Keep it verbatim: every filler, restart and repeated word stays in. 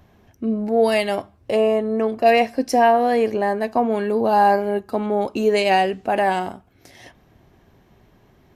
Bueno, eh, nunca había escuchado de Irlanda como un lugar como ideal para,